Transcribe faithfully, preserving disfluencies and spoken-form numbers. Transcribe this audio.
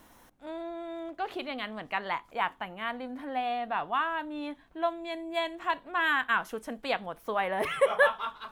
อืมก็คิดอย่างนั้นเหมือนกันแหละอยากแต่งงานริมทะเลแบบว่ามีลมเย็นๆพัดมาอ้าวชุดฉันเปียกหมดซวยเลย